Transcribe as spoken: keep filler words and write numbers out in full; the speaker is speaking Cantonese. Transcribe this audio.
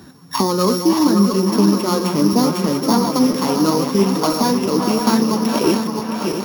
何老師問現正在長洲長洲東堤路勸學生早啲返屋企